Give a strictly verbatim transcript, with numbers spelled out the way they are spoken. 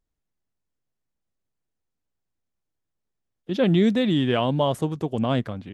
え、じゃあニューデリーであんま遊ぶとこない感じ？